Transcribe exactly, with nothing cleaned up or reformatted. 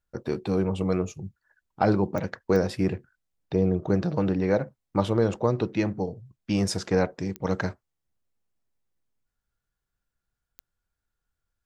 Te, te doy más o menos un, algo para que puedas ir teniendo en cuenta dónde llegar. Más o menos, ¿cuánto tiempo piensas quedarte por acá?